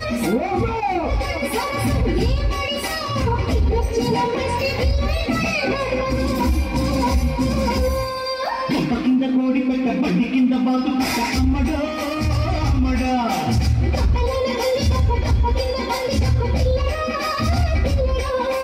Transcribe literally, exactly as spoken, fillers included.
కింద కోడి పెట్ట బండి కింద బాతు అమ్మడా అమ్మడా